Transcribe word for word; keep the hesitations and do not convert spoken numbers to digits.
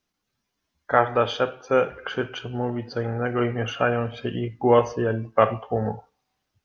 "Każda szepce, krzyczy, mówi co innego i mieszają się ich głosy, jak gwar tłumu."